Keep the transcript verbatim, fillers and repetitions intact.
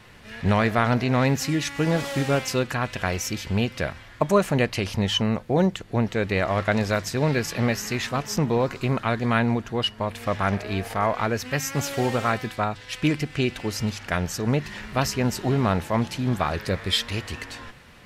Neu waren die neuen Zielsprünge über ca. dreißig Meter. Obwohl von der technischen und unter der Organisation des M S C Schwarzenburg im Allgemeinen Motorsportverband e V alles bestens vorbereitet war, spielte Petrus nicht ganz so mit, was Jens Ullmann vom Team Walter bestätigt.